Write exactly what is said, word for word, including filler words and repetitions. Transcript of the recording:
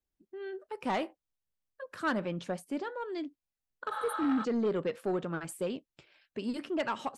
mm, okay, I'm kind of interested. I'm on the, I've just moved a little bit forward on my seat, but you can get that hot